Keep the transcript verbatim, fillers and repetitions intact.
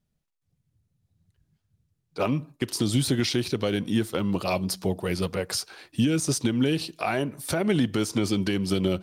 Dann gibt es eine süße Geschichte bei den I F M Ravensburg Razorbacks. Hier ist es nämlich ein Family Business in dem Sinne.